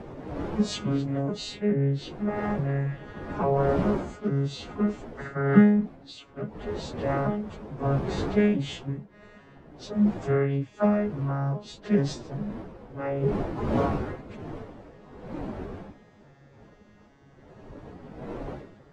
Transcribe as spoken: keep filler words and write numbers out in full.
This was no serious matter. However, for the swift current swept us down to Buck Station, some thirty-five miles distant, by eight o'clock.